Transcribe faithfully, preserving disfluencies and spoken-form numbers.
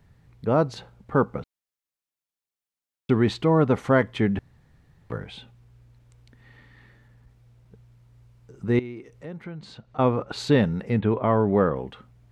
God's purpose to restore the fractured universe. The entrance of sin into our world